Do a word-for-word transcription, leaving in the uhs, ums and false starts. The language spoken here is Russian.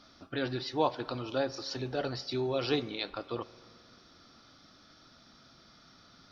Прежде всего, Африка нуждается в солидарности и уважении, которых